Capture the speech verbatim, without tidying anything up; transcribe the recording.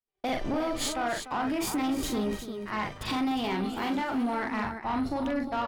It will start August nineteenth at ten a m Find out more at baumholder dot